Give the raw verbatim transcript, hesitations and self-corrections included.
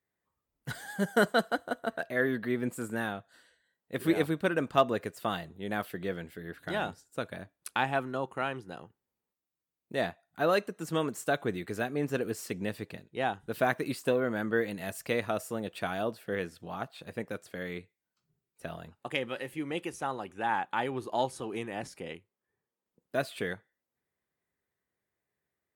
Air your grievances now. If we yeah. if we put it in public, it's fine. You're now forgiven for your crimes. Yeah. It's okay. I have no crimes now. Yeah. I like that this moment stuck with you because that means that it was significant. Yeah. The fact that you still remember in S K hustling a child for his watch, I think that's very telling. Okay, but if you make it sound like that, I was also in S K. That's true.